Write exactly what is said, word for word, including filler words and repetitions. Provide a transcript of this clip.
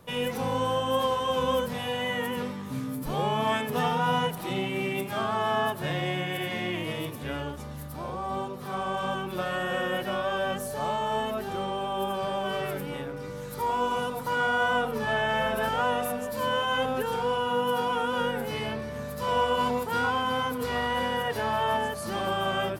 Behold him, born the King of angels. Oh, come, let us adore him. Oh, come, let us adore him. Oh, come, let us adore